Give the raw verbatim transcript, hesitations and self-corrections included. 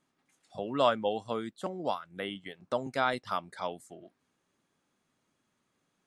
好耐無去中環利園東街探舅父